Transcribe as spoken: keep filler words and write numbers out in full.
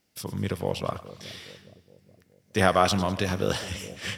for midterforsvar. Det har bare som om, det har været